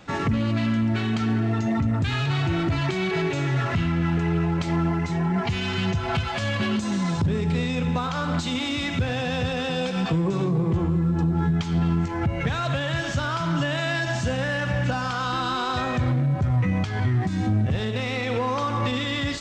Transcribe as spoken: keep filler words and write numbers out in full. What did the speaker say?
ፍቅር ባንቺ በኩል ቢያበዛም ለዘብታ እኔ